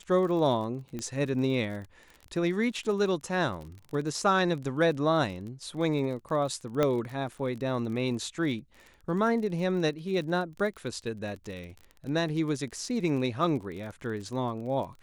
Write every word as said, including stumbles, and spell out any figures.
strode along, his head in the air, till he reached a little town, where the sign of the Red Lion, swinging across the road halfway down the main street, reminded him that he had not breakfasted that day, and that he was exceedingly hungry after his long walk.